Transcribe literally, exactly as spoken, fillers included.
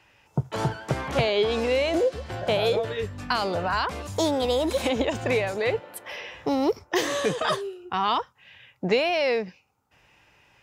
Hej Ingrid. Hej. Alva. Ingrid. Hej, vad trevligt. Mm. Ja, det är